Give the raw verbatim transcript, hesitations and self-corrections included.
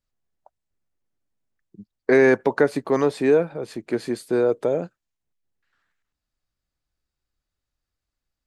Eh, época así conocida, así que sí esté datada.